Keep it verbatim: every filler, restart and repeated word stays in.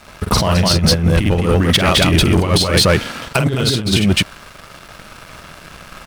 clients, clients and then people will reach out to you to the website. I'm going to assume that you